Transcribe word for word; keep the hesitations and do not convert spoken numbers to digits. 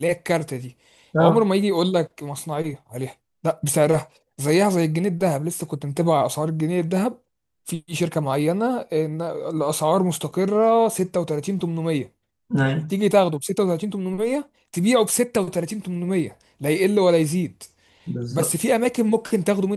اللي هي الكارتة دي، عمره اه. ما يجي يقول لك مصنعية عليها، لا بسعرها. زيها زي الجنيه الذهب، لسه كنت متابع اسعار الجنيه الذهب في شركة معينة ان الاسعار مستقرة ستة وتلاتين تمنمية. ايوه. تيجي تاخده ب ستة وتلاتين تمنمية، تبيعه ب ستة وتلاتين تمنمية، لا يقل ولا يزيد. بس بالظبط. في اماكن ممكن تاخده